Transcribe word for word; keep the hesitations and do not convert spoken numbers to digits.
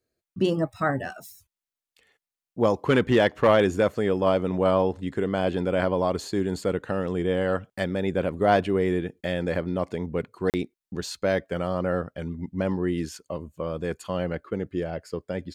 being a part of? Well, Quinnipiac Pride is definitely alive and well. You could imagine that I have a lot of students that are currently there and many that have graduated, and they have nothing but great respect and honor and memories of uh, their time at Quinnipiac. So thank you